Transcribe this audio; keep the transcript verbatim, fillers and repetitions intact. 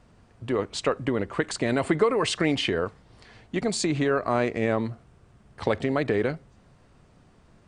do a, start doing a quick scan. Now if we go to our screen share, you can see here I am collecting my data.